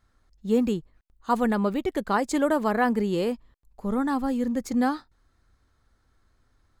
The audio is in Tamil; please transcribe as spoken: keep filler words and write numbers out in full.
ஏண்டி, அவ நம்ம வீட்டுக்கு காய்ச்சலோட வர்றாங்கறியே, கொரோனாவா இருந்துச்சுன்னா?